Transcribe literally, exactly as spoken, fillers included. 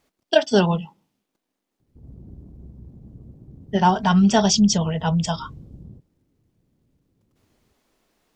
투덜투덜거려. 근데 나, 남자가 심지어 그래, 남자가.